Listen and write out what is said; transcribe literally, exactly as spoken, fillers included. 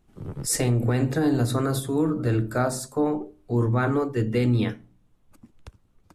Se encuentra en la zona sur del casco urbano de Denia.